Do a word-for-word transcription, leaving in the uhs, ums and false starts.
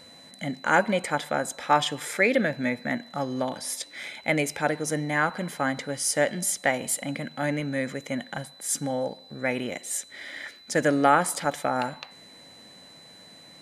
and Agni Tattva's partial freedom of movement are lost, and these particles are now confined to a certain space and can only move within a small radius. So the last tattva